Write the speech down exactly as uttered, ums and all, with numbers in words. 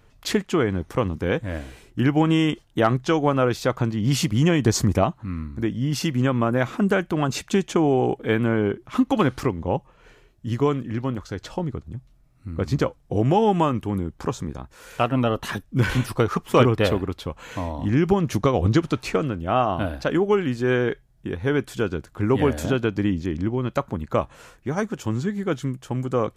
칠조 엔을 풀었는데 네. 일본이 양적 완화를 시작한 지 이십이 년이 됐습니다. 음. 근데 이십이 년 만에 한 달 동안 십칠조 엔을 한꺼번에 푸는 거 이건 일본 역사의 처음이거든요. 그러니까 진짜 어마어마한 돈을 풀었습니다. 다른 나라 다 주가에 흡수할 그렇죠, 때. 그렇죠. 그렇죠. 어. 일본 주가가 언제부터 튀었느냐. 네. 자, 요걸 이제 해외 투자자들, 글로벌 예. 투자자들이 이제 일본을 딱 보니까 야, 이거 전 세계가 지금 전부 다